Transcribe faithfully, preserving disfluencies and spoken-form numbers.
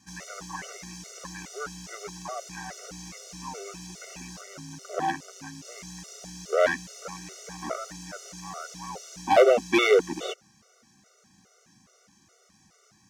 I won't be at these